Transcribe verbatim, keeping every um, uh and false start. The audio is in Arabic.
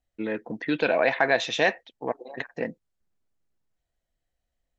الكمبيوتر او اي حاجه شاشات وبعدين ارجع تاني.